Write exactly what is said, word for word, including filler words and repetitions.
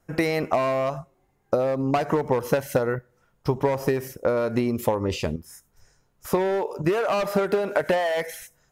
contain a, a microprocessor to process uh, the informations. So there are certain attacks